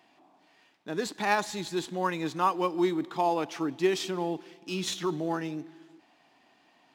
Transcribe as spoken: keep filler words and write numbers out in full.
Now, this passage this morning is not what we would call a traditional Easter morning